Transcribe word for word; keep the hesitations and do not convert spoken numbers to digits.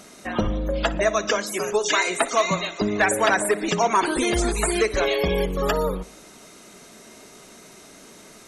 Never judge a book by its cover. That's what I say, be on my feet to this liquor.